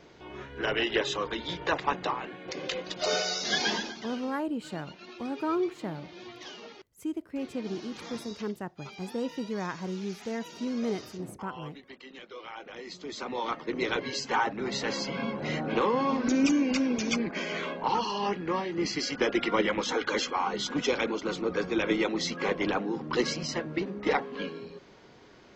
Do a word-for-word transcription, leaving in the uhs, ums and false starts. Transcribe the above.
La bella zorrillita fatal. Or a variety show, or a gong show. See the creativity each person comes up with as they figure out how to use their few minutes in the spotlight. Oh, mi pequeña dorada, esto es amor a primera vista, ¿no es así? No. Oh, no hay necesidad de que vayamos al Cachemar. Escucharemos las notas de la bella música del amor precisamente aquí.